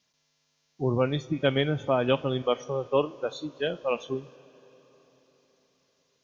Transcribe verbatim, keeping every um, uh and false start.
Urbanísticament es fa allò que l'inversor de torn desitja per al seu interès.